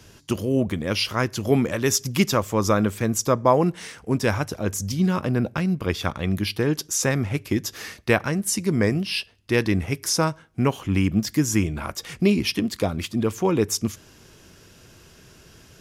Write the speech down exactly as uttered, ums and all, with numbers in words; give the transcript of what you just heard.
Drogen, er schreit rum, er lässt Gitter vor seine Fenster bauen und er hat als Diener einen Einbrecher eingestellt, Sam Hackett, der einzige Mensch, der den Hexer noch lebend gesehen hat. Nee, stimmt gar nicht, in der vorletzten